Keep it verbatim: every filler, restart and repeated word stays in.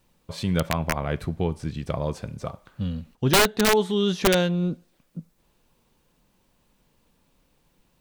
新的方法来突破自己，找到成长。嗯，我觉得跳入舒适圈